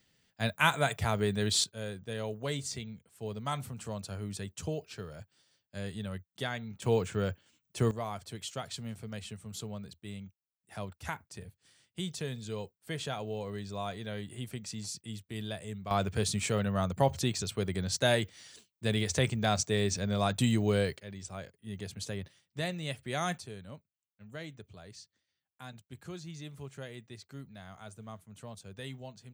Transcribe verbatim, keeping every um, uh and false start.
And at that cabin, there is uh, they are waiting for the man from Toronto, who's a torturer, uh, you know, a gang torturer, to arrive to extract some information from someone that's being held captive. He turns up, fish out of water. He's like, you know, he thinks he's he's being let in by the person who's showing him around the property because that's where they're going to stay. Then he gets taken downstairs and they're like, do your work. And he's like, he gets mistaken. Then the F B I turn up and raid the place. And because he's infiltrated this group now as the man from Toronto, they want him